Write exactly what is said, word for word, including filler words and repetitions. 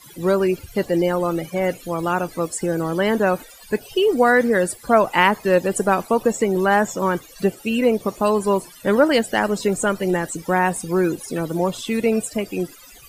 really hit the nail on the head for a lot of folks here in Orlando. The key word here is proactive. It's about focusing less on defeating proposals and really establishing something that's grassroots. You know, the more shootings taking